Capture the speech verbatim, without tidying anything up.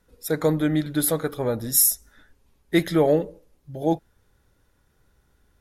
cinquante-deux mille deux cent quatre-vingt-dix Écleron-Brocouart